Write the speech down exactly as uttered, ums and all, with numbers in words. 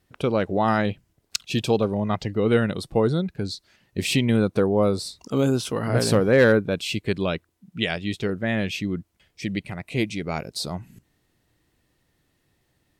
to like why she told everyone not to go there and it was poisoned, because if she knew that there was a mythosaur hiding mythosaur there that she could like yeah use to her advantage, she would she'd be kind of cagey about it. So